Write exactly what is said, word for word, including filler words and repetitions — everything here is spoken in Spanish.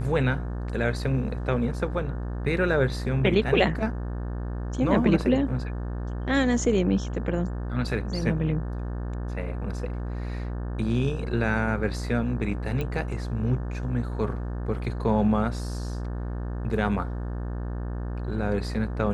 buena, la versión estadounidense es buena, pero la versión ¿Película? británica, ¿Sí, no, una una serie, película? una serie, Ah, una serie, me dijiste, perdón. una serie, Sí, sí, una película. sí, una serie. Y la versión británica es mucho mejor, porque es como más drama. La versión estadounidense